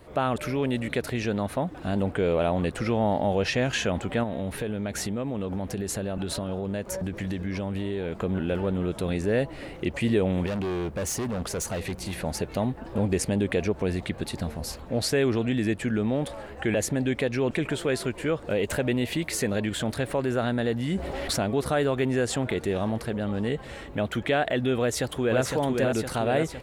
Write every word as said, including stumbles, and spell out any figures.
parle toujours une éducatrice jeune enfant, hein, donc euh, voilà, on est toujours en, en recherche, en tout cas on fait le maximum, on a augmenté les salaires de deux cents euros net depuis le début janvier euh, comme la loi nous l'autorisait, et puis on vient de passer, donc ça sera effectif en septembre, donc des semaines de quatre jours pour les équipes petite enfance. On sait aujourd'hui, les études le montrent, que la semaine de quatre jours, quelles que soient les structures, euh, est très bénéfique, c'est une réduction très forte des arrêts maladie, c'est un gros travail d'organisation qui a été vraiment très bien mené, mais en tout cas elle devrait s'y retrouver à la fois en termes de travail